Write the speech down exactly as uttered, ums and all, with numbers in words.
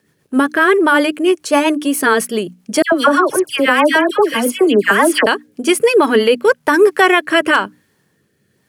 मकान मालिक ने चैन की सांस ली जब वह उस किराएदार को घर से निकाल सका जिसने मोहल्ले को तंग कर रखा था।